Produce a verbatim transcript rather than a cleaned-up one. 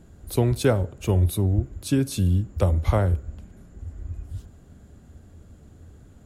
宗教、种族、阶级、党派